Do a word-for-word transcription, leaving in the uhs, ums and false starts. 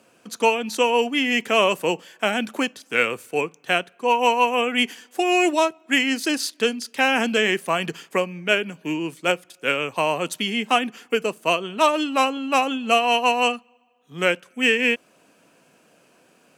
Gone, so we careful, and quit their fort at Gorey. For what resistance can they find from men who've left their hearts behind? With a fa la la la la, let win.